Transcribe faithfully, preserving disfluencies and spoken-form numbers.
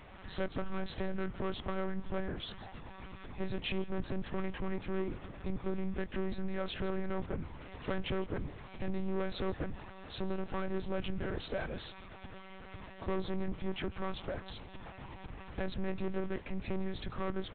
sets a high standard for aspiring players. His achievements in twenty twenty-three, including victories in the Australian Open, French Open, and the U S Open, solidified his legendary status. Closing in future prospects. As Medjedovic continues to carve his